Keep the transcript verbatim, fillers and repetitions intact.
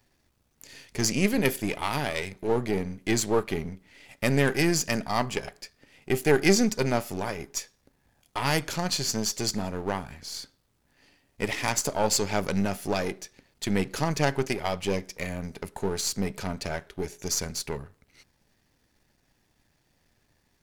Because even if the eye organ is working and there is an object, if there isn't enough light, eye consciousness does not arise. It has to also have enough light to make contact with the object and, of course, make contact with the sense door.